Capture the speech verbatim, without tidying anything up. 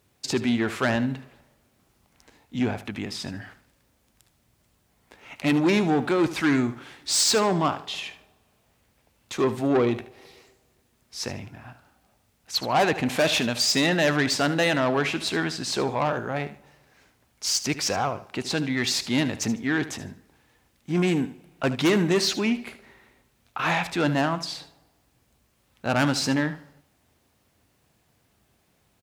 to be your friend, you have to be a sinner. And we will go through so much to avoid saying that. That's why the confession of sin every Sunday in our worship service is so hard, right? It sticks out, gets under your skin. It's an irritant. You mean, again this week, I have to announce that I'm a sinner?